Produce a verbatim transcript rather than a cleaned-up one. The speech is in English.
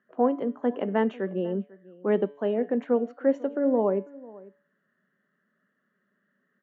point-and-click adventure game where the player controls Christopher Lloyd